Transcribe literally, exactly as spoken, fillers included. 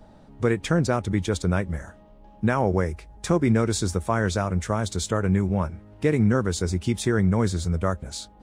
But it turns out to be just a nightmare. Now awake, Toby notices the fire's out and tries to start a new one, getting nervous as he keeps hearing noises in the darkness.